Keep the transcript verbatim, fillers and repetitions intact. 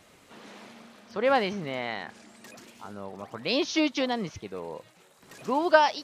それはですね、あの、まあ、これ練習中なんですけど、動画いっ